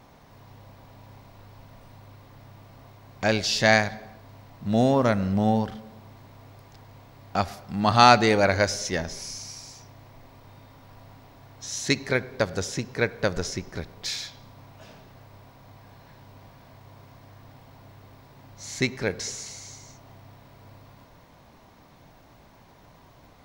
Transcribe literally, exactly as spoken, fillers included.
I'll share more and more of Mahadeva Rahasyas, secret of the secret of the secret. Secrets